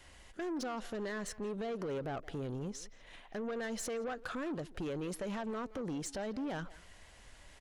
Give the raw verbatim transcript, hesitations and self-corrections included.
Friends often ask me vaguely about peonies, and when I say what kind of peonies, they have not the least idea.